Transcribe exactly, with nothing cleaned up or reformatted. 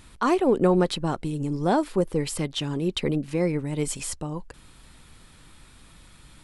I don't know much about being in love with her, said Johnny, turning very red as he spoke.